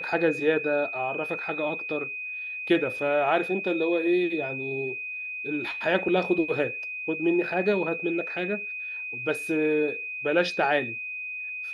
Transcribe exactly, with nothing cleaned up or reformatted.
حاجه زياده، اعرفك حاجه اكتر كده. فعارف انت اللي هو ايه يعني، الحياه كلها خد وهات، خد مني حاجه وهات منك حاجه، بس بلاش تعالي.